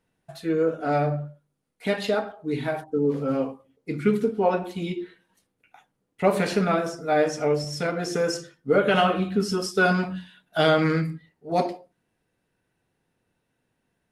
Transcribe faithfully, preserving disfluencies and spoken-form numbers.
to uh, catch up. We have to uh, improve the quality, professionalize our services, work on our ecosystem. Um, what